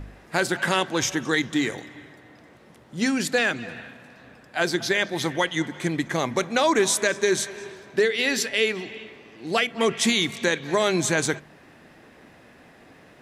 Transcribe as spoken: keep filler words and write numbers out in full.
has accomplished a great deal. Use them as examples of what you can become. But notice that there's, there is a leitmotif that runs as a